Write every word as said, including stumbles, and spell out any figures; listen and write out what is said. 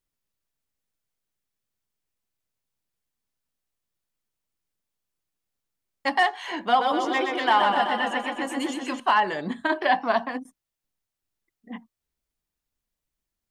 Warum schlecht gelaunt? Hat dir das Ergebnis nicht gefallen, oder was?